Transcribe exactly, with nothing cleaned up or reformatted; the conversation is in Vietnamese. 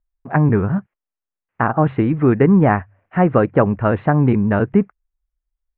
ăn nữa. À o sĩ vừa đến nhà, hai vợ chồng thợ săn niềm nở tiếp